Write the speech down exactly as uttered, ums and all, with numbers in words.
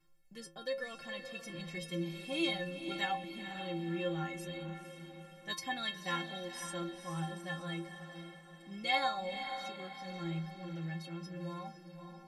this other girl kind of takes an interest in him without him really realizing. That's kind of like that whole subplot, is that like Nell, she works in like one of the restaurants in the mall,